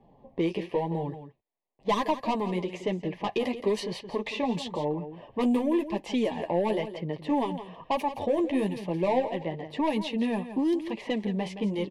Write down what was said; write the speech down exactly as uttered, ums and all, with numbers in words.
begge formål. Jakob kommer med et eksempel fra et af godsets produktionsskove, hvor nogle partier er overladt til naturen, og hvor krondyrene får lov at være naturingeniører uden for eksempel maskinel